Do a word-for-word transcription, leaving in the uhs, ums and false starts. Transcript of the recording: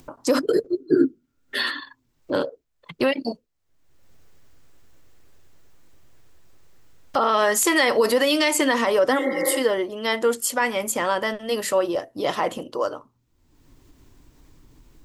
就呃，因为呃，现在我觉得应该现在还有，但是我去的应该都是七八年前了，但那个时候也也还挺多的。